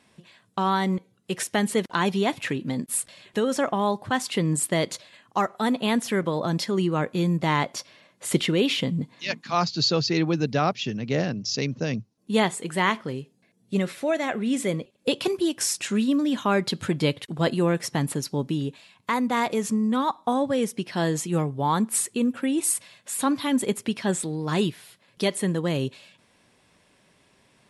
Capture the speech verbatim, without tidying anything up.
on expensive I V F treatments? Those are all questions that are unanswerable until you are in that situation. Yeah, cost associated with adoption. Again, same thing. Yes, exactly. You know, for that reason, it can be extremely hard to predict what your expenses will be. And that is not always because your wants increase. Sometimes it's because life gets in the way.